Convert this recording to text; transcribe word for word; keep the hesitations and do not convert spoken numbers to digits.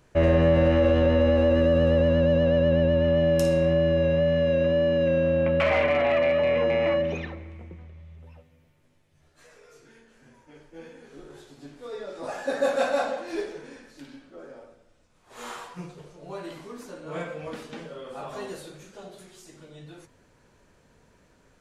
Pour moi, elle est cool celle-là. Ouais, pour moi aussi. Euh, Après, il y a ce putain de truc qui s'est cogné deux fois.